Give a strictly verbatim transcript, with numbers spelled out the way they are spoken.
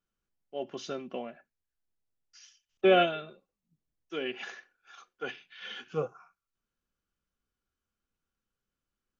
我不是很懂哎。对啊，对对，是